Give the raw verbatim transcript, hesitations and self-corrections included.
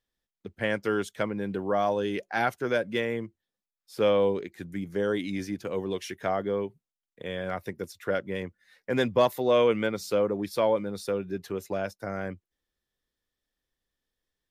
the Panthers coming into Raleigh after that game. So it could be very easy to overlook Chicago. And I think that's a trap game. And then Buffalo and Minnesota. We saw what Minnesota did to us last time.